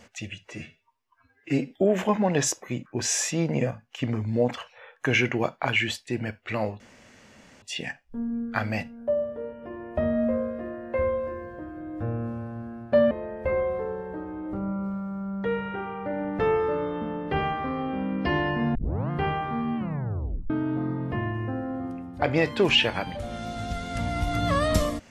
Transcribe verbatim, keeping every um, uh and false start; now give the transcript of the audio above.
activité. Et ouvre mon esprit aux signes qui me montrent que je dois ajuster mes plans. Tiens. Amen. À bientôt, cher ami.